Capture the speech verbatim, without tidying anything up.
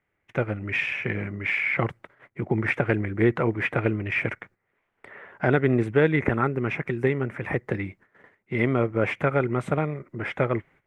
بيشتغل، مش مش شرط يكون بيشتغل من البيت او بيشتغل من الشركة. انا بالنسبة لي كان عندي مشاكل دايما في الحتة دي. يا اما بشتغل مثلا بشتغل